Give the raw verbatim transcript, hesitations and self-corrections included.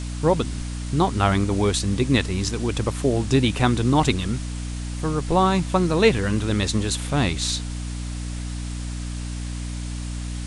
Robin, not knowing the worse indignities that were to befall did he come to Nottingham, for reply flung the letter into the messenger's face.